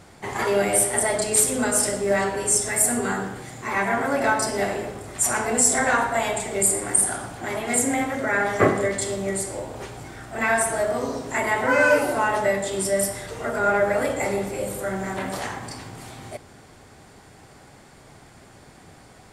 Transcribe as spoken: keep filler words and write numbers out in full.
Anyways, as I do see most of you at least twice a month, I haven't really got to know you. So I'm going to start off by introducing myself. My name is Amanda Brown and I'm thirteen years old. When I was little, I never really thought about Jesus or God or really any faith for a matter of fact.